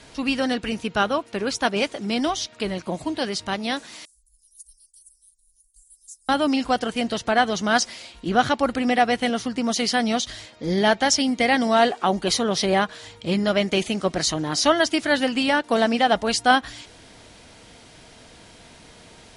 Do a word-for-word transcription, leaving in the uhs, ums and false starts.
Subido en el Principado, pero esta vez menos que en el conjunto de España. mil cuatrocientos parados más y baja por primera vez en los últimos seis años la tasa interanual, aunque solo sea en noventa y cinco personas. Son las cifras del día con la mirada puesta